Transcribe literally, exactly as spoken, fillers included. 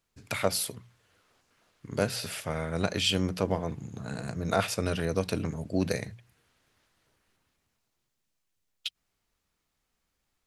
التحسن. بس فلا الجيم طبعا آه، من احسن الرياضات اللي موجودة يعني.